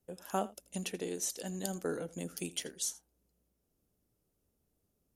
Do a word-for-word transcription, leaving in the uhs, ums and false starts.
H U B introduced a number of new features.